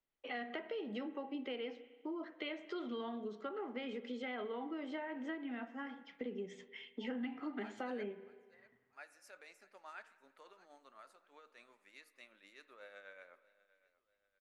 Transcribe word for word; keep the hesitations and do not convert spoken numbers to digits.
Eu até perdi um pouco o interesse por textos longos. Quando eu vejo que já é longo, eu já desanimo. Eu falo, ai, que preguiça. E eu nem começo Pois a é, ler. pois é. Mas isso é bem sintomático com todo mundo, não é só tu. Eu tenho visto, tenho lido. É...